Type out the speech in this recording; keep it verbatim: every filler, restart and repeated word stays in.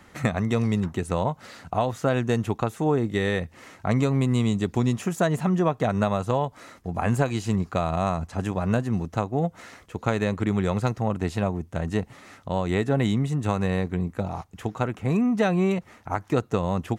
안경민님께서 아홉 살 된 조카 수호에게 안경민님이 이제 본인 출산이 삼 주밖에 안 남아서 뭐 만삭이시니까 자주 만나진 못하고 조카에 대한 그림을 영상통화로 대신하고 있다. 이제 어 예전에 임신 전에 그러니까 조카를 굉장히 아꼈던 조,